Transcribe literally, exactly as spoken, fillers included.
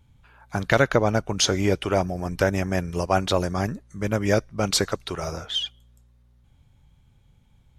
Encara que van aconseguir aturar momentàniament l'avanç alemany, ben aviat van ser capturades.